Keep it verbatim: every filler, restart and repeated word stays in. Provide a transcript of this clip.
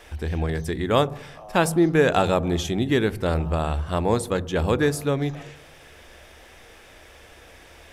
حمایت ایران تصمیم به عقب نشینی گرفتند و حماس و جهاد اسلامی